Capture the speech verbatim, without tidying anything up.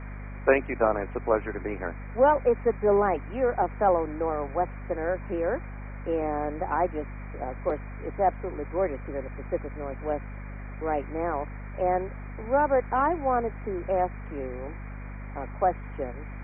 Thank you, Donna. It's a pleasure to be here. Well, it's a delight. You're a fellow Northwesterner here, and I just, uh, of course, it's absolutely gorgeous here in the Pacific Northwest right now. And, Robert, I wanted to ask you a question.